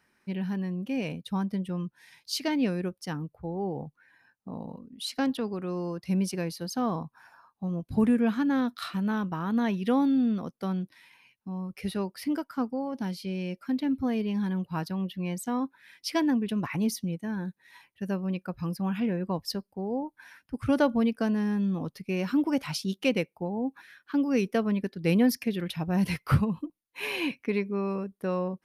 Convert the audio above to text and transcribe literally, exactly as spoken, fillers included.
일을 하는 게 저한테는 좀 시간이 여유롭지 않고 어 시간적으로 데미지가 있어서 어 뭐 보류를 하나 가나 마나 이런 어떤 어 계속 생각하고 다시 contemplating 하는 과정 중에서 시간 낭비를 좀 많이 했습니다. 그러다 보니까 방송을 할 여유가 없었고 또 그러다 보니까는 어떻게 한국에 다시 있게 됐고 한국에 있다 보니까 또 내년 스케줄을 잡아야 됐고 그리고 또